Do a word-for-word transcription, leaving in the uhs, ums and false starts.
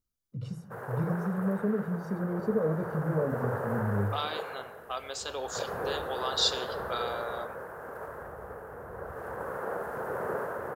İki, birinci sezondan sonra ikinci sezona geçti de arada film vardı diye hatırlıyorum. Aynen. Abi mesela o filmde olan şey... Ee...